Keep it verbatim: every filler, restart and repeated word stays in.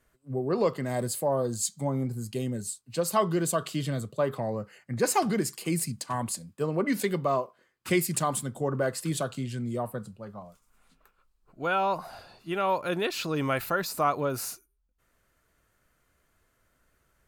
what we're looking at as far as going into this game is just how good is Sarkisian as a play caller and just how good is Casey Thompson. Dylan, what do you think about Casey Thompson, the quarterback, Steve Sarkisian, the offensive play caller? Well, you know, initially my first thought was